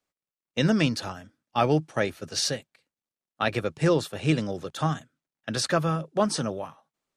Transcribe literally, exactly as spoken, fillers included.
In the meantime, I will pray for the sick. I give appeals for healing all the time, and discover, once in a while,